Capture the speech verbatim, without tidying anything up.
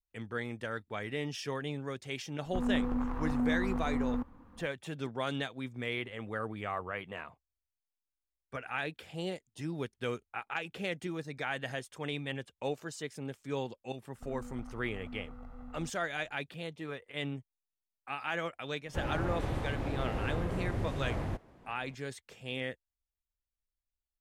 and bringing Derek White in, shortening rotation, the whole thing was very vital to, to the run that we've made and where we are right now. But I can't do with those. I can't do with a guy that has twenty minutes, zero for six in the field, zero for four from three in a game. I'm sorry, I, I can't do it. And I, I don't, like I said, I don't know if I'm going to be on an island here, but like, I just can't